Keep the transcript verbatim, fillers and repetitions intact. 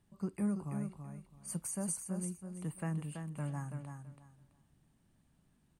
Local Iroquois successfully defended their land.